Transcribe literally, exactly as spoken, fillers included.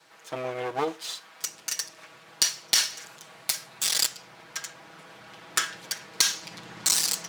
ten millimeter bolts.